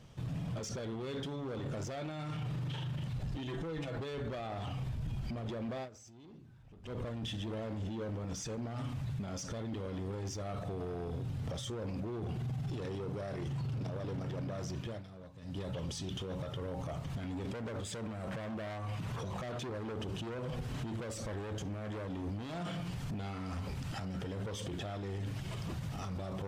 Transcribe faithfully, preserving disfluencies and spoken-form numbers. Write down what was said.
Askari wetu walikazana. Ilikuwa inabeba majambazi kutoka nchi jirani hiyo ambayo nasema, na askari ndio waliweza kupasua mguu ya hiyo gari, na wale majambazi pia na wakaingia kwa msitu wakatoroka. Na ningependa kusema ya kwamba wakati wa ile tukio iko askari wetu mmoja aliumia na amepelekwa hospitali ambapo